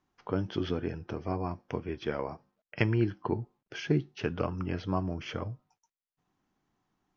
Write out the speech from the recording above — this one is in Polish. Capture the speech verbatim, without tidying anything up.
W końcu zorientowała, powiedziała: — Emilku, przyjdźcie do mnie z mamusią.